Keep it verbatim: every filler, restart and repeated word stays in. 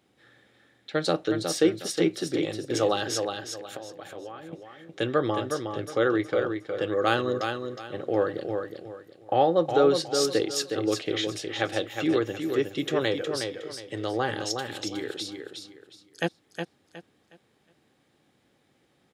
Turns out the Turns safest state to be in is Alaska, Alaska followed by Hawaii, then Vermont, then, Vermont, then Puerto Rico, Puerto Rico then Rhode Island, Rhode Island and Oregon. Oregon. All of those, All of those states, states and locations, locations have had fewer, have than, fewer fifty than fifty tornadoes, tornadoes in the last, in the last fifty years. fifty years.